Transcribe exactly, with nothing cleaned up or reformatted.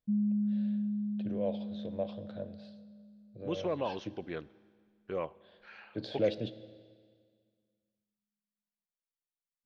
die du auch so machen kannst. Also, Muss man mal ausprobieren. Ja. Jetzt okay. Vielleicht nicht